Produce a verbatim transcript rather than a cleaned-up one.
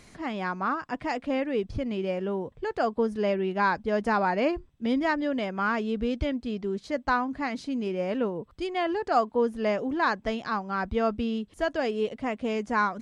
ခံရမှာအခက်အခဲတွေဖြစ်နေတယ်လို့လွှတ်တော်ကိုယ်စားလှယ်တွေကပြောကြပါတယ်။မင်းပြားမြို့နယ်မှာရေဘေးသင့်ပြည်သူရှစ်သောင်းခန့်ရှိနေတယ်လို့ပြည်နယ်လွှတ်တော်ကိုယ်စားလှယ်ဦးလှသိန်းအောင်ကပြောပြီးဆက်သွယ်ရေးအခက်အခဲကြောင့်